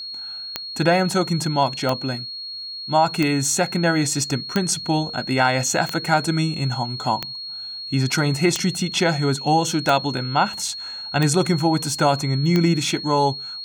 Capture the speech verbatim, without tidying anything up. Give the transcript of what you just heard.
Today I'm talking to Mark Jobling. Mark is Secondary Assistant Principal at the I S F Academy in Hong Kong. He's a trained history teacher who has also dabbled in maths and is looking forward to starting a new leadership role